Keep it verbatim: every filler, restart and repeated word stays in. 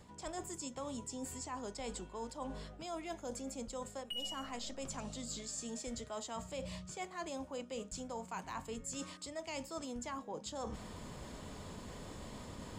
强调自己都已经私下和债主沟通，没有任何金钱纠纷，没想到还是被强制执行限制高消费。现在他连回北京都无法搭飞机，只能改坐廉价火车。